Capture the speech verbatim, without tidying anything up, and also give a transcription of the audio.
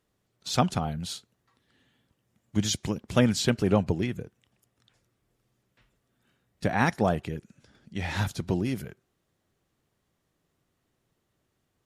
sometimes we just plain and simply don't believe it. To act like it, you have to believe it.